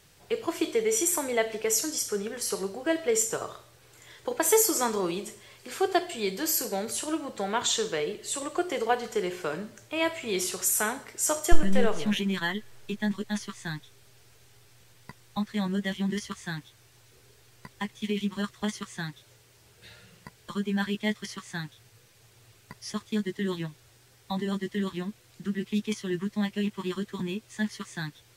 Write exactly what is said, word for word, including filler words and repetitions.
et profiter des six cent mille applications disponibles sur le Google Play Store. Pour passer sous Android, il faut appuyer deux secondes sur le bouton marche-veille sur le côté droit du téléphone et appuyer sur cinq, sortir de tel orient. Générale, éteindre un sur cinq. Entrer en mode avion deux sur cinq. Activer vibreur trois sur cinq. Redémarrer quatre sur cinq. Sortir de Telorion. En dehors de Telorion, double-cliquez sur le bouton accueil pour y retourner, cinq sur cinq.